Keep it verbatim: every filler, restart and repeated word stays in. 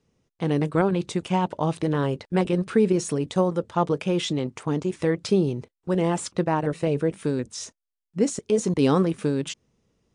and a Negroni to cap off the night. Meghan previously told the publication in twenty thirteen, when asked about her favorite foods, "This isn't the only food